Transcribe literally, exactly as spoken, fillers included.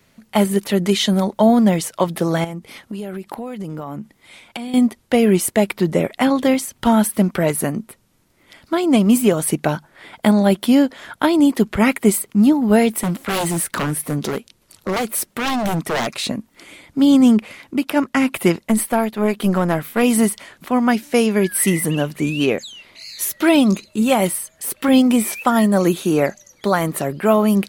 as the traditional owners of the land we are recording on, and pay respect to their elders, past and present. My name is Josipa, and like you, I need to practice new words and phrases constantly. Let's spring into action, meaning become active and start working on our phrases for my favorite season of the year. Spring, yes, spring is finally here. Plants are growing,